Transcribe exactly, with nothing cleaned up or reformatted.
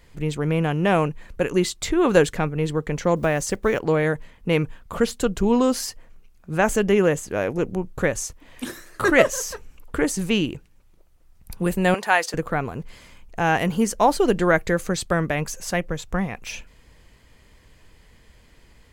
Companies remain unknown, but at least two of those companies were controlled by a Cypriot lawyer named Christodoulos Vassadilis. Uh, Chris. Chris. Chris V. with known ties to the Kremlin. Uh, and he's also the director for Spermbank's Cyprus branch.